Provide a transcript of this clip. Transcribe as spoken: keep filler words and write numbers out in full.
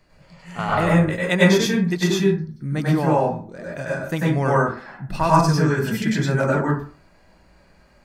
Uh, and, and, and it should it should make you all uh, think more positively of the future, so that we're